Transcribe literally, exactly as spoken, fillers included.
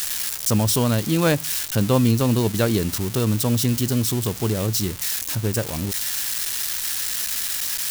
怎么说呢？因为很多民众如果比较眼图，对我们中兴地政事务所不了解，他可以在网络